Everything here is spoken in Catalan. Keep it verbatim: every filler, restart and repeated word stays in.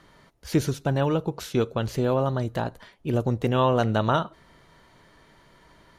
Si suspeneu la cocció quan sigueu a la meitat i la continueu l'endemà,